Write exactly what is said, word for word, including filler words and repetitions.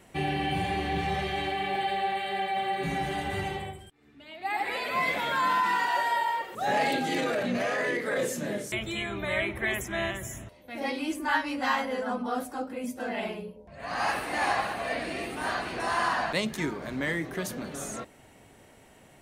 Thank you and Merry Christmas! Thank you, Merry Christmas! Feliz Navidad de Don Bosco Cristo Rey! Gracias! Feliz Navidad! Thank you and Merry Christmas!